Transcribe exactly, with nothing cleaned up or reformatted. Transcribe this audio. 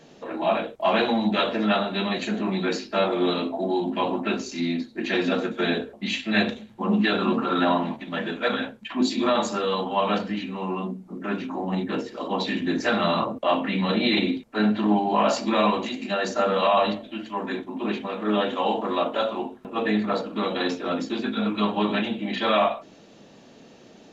mare. Avem, de asemenea, lângă noi, centrul universitar cu facultăți specializate pe discipline pornite de lucrările le-am amintit mai devreme și cu siguranță vom avea sprijinul întregii comunități, a Consiliului Județean, a primăriei, pentru a asigura logistica necesară a instituțiilor de cultură și mă refer aici la operă, la teatru, toată infrastructura care este la dispoziție, pentru că vor veni în Timișoara